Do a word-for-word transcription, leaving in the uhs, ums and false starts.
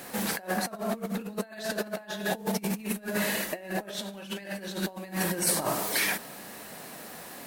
Começava por perguntar esta vantagem competitiva, quais são as metas atualmente da Sodal?